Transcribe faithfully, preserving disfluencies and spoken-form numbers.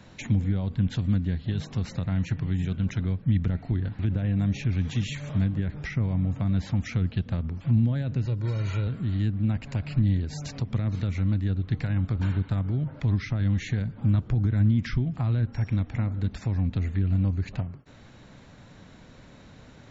mówiła o tym, co w mediach jest, to starałem się powiedzieć o tym, czego mi brakuje. Wydaje nam się, że dziś w mediach przełamowane są wszelkie tabu. Moja teza była, że jednak tak nie jest. To prawda, że media dotykają pewnego tabu, poruszają się na pograniczu, ale tak naprawdę tworzą też wiele nowych tabu.